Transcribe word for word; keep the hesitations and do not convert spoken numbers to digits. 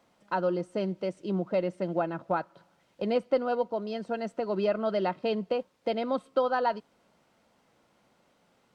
adolescentes y mujeres en Guanajuato. En este nuevo comienzo, en este gobierno de la gente, tenemos toda la